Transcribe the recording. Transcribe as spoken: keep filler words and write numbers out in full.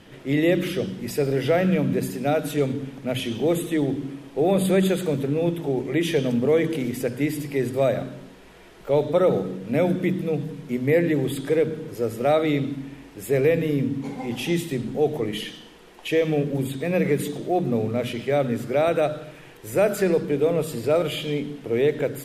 i ljepšom i sadržajnijom destinacijom naših gostiju u ovom svečarskom trenutku lišenom brojki i statistike izdvajam. Kao prvo, neupitnu i mjerljivu skrb za zdravijim, zelenijim i čistim okoliš, čemu uz energetsku obnovu naših javnih zgrada zacijelo pridonosi završni projekat